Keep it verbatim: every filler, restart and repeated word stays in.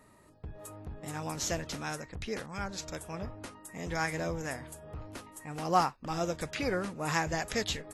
and I want to send it to my other computer. Well, I'll just click on it and drag it over there. And voila, my other computer will have that picture.